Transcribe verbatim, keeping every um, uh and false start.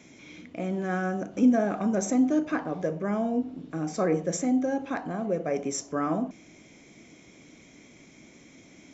And uh, in the on the center part of the brown, uh, sorry, the center part ah, whereby it is brown,